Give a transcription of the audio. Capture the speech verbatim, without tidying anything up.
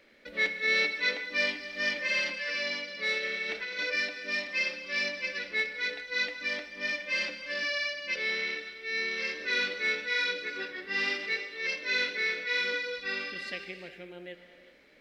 Sacré Mahammed